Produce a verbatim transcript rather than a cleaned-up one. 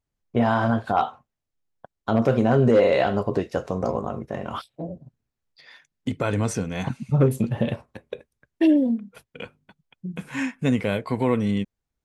いやーなんか、あの時なんであんなこと言っちゃったんだろうな、みたいな。いっぱいありますよね。そうですね。何か心に